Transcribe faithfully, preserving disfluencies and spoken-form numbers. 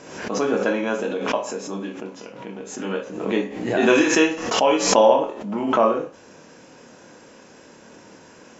So you're telling us that the clouds has no difference, right? Okay, the silhouette. Okay, yeah. Does it say toy store blue color?